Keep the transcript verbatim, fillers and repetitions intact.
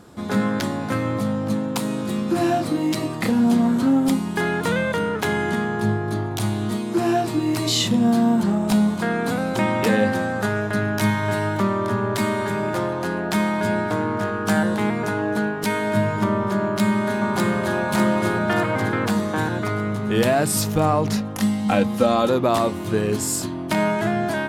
Let me go, let me show. Yeah. Asphalt, I thought about this.